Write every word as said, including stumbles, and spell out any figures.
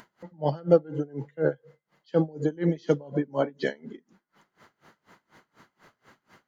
مهمه بدونیم که چه مدلی میشه با بیماری جنگید.